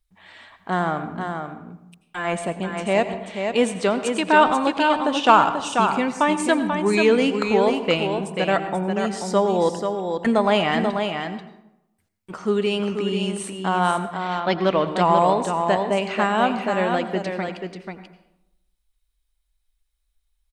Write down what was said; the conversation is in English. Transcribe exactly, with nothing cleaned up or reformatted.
Um, um, my second my tip, second tip is don't skip is out don't on looking at the shops. At the shops. You can find you some can find really, some really cool things, things that are only, that are sold, sold in the land, in the land including, including these, these um, um, like little like dolls, little dolls that they have that, they have that are like the different, like the different